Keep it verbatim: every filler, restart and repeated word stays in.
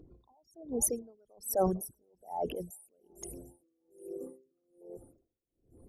also missing the little sewn school bag and slate.